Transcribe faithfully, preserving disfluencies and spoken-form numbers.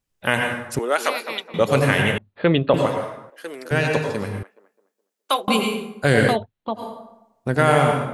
อ่ะสมมติว่าขับรถคนหายเนี่ยเครื่องบินตกอ่ะเครื่องบินก็น่าจะตกใช่ไหมตกดิเออตกตกแล้วก็